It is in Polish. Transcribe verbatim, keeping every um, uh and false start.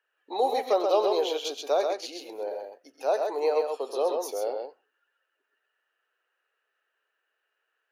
Mówi Pan do mnie rzeczy tak dziwne i tak mnie obchodzące,